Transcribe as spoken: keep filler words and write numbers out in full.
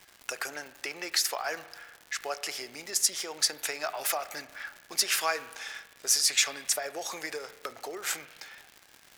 Da können demnächst vor allem sportliche Mindestsicherungsempfänger aufatmen und sich freuen, dass sie sich schon in zwei Wochen wieder beim Golfen